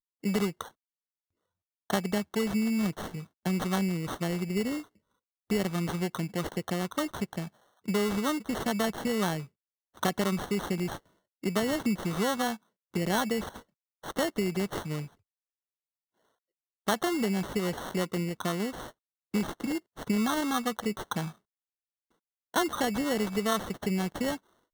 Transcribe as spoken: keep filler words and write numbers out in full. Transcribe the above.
Друг. Когда поздней ночью он звонил у своих дверей, первым звуком после колокольчика был звонкий собачий лай, в котором слышались и боязнь чужого, и радость, что это идет свой. Потом доносилось шлепанье колес и скрип снимаемого крючка. Он входил и раздевался в темноте,